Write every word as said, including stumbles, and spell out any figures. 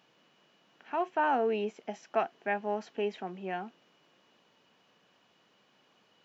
how far away is Ascott Raffles Place from here